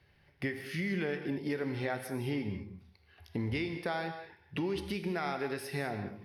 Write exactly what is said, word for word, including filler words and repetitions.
Gefühle in ihrem Herzen hegen. Im Gegenteil, durch die Gnade des Herrn